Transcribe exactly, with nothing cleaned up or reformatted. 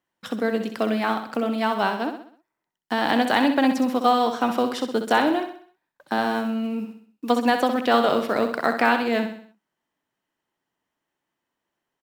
gebeurde die koloniaal, koloniaal waren. Uh, en uiteindelijk ben ik toen vooral gaan focussen op de tuinen. Um, wat ik net al vertelde over ook Arcadië.